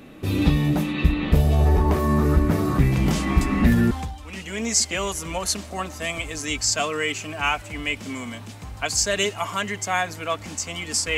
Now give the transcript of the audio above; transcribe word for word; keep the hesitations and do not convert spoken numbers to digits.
When you're doing these skills, the most important thing is the acceleration after you make the movement. I've said it a hundred times, but I'll continue to say it.